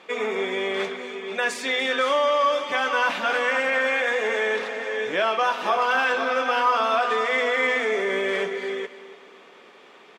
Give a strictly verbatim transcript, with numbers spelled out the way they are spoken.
نسيلك نهر يا بحر المعالي